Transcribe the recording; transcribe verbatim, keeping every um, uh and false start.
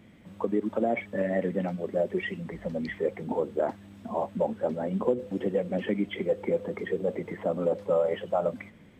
a bérutalás, erre ugye nem volt lehetőségünk, hiszen nem is fértünk hozzá a bankszámláinkhoz. Úgyhogy ebben segítséget kértek, és egy letéti számlata és az állam